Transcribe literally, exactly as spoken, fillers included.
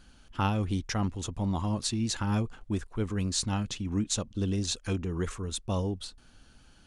How he tramples upon the heartsease, how, with quivering snout, he roots up lilies' odoriferous bulbs.